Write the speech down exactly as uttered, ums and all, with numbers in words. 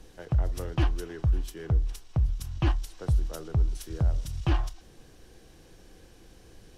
I, I've learned to really appreciate them, especially by living in Seattle.